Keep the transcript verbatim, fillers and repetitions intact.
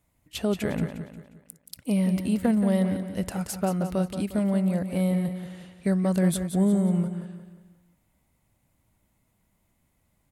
children. And even when it talks about in the book, even when you're in your mother's womb,